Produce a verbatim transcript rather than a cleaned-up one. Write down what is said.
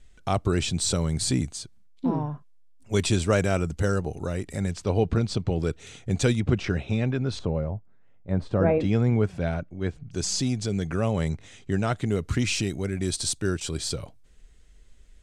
Operation Sowing Seeds, oh. which is right out of the parable, right? And it's the whole principle that until you put your hand in the soil and start right. dealing with that, with the seeds and the growing, you're not going to appreciate what it is to spiritually sow.